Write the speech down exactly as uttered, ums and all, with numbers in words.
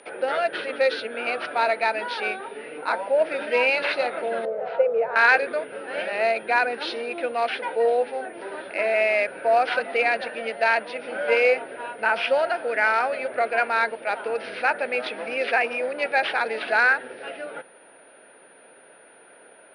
Investimentos para garantir a convivência com o semiárido, né, garantir que o nosso povo é, possa ter a dignidade de viver na zona rural, e o programa Água para Todos exatamente visa aí universalizar